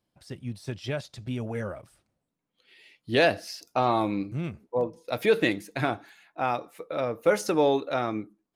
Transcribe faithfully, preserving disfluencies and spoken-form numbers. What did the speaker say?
that you'd suggest to be aware of? Yes. Um, mm. Well, a few things. Uh, uh, first of all, um,